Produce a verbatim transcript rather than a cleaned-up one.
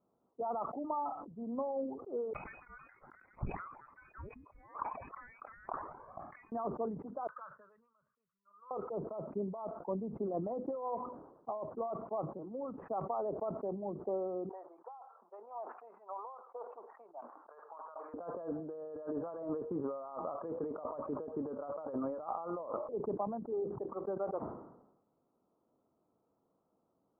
Iar acum, din nou, ne-au solicitat ca să venim în sprijinul lor, că s-au schimbat condițiile meteo, au plouat foarte mult și apare foarte mult nevigat. Venim în sprijinul lor să susținem. Responsabilitatea de realizare a investițiilor, a creșterii capacității de tratare, nu era al lor. Echipamentul este proprietatea